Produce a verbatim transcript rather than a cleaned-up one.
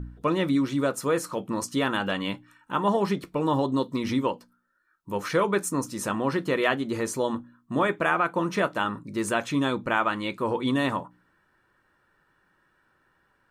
plne využívať svoje schopnosti a nadanie a mohol žiť plnohodnotný život. Vo všeobecnosti sa môžete riadiť heslom Moje práva končia tam, kde začínajú práva niekoho iného.